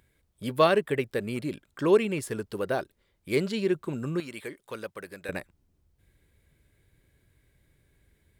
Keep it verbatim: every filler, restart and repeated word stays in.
இவ்வாறு கிடைத்த நீரில் குளோரினை செலுத்துவதால் எஞ்சியிருக்கும் நுண்ணுயிரிகள் கொல்லப்படுகின்றன.